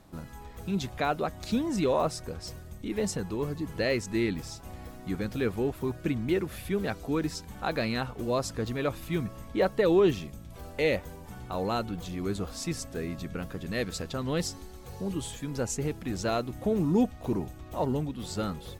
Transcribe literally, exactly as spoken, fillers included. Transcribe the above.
indicado a quinze Oscars e vencedor de dez deles. E O Vento Levou foi o primeiro filme a cores a ganhar o Oscar de melhor filme e até hoje é, ao lado de O Exorcista e de Branca de Neve e os Sete Anões, um dos filmes a ser reprisado com lucro ao longo dos anos.